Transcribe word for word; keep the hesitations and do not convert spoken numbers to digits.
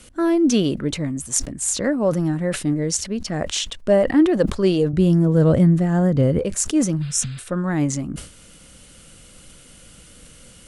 "Ah, indeed," returns the spinster, holding out her fingers to be touched, but under the plea of being a little invalided, excusing herself from rising.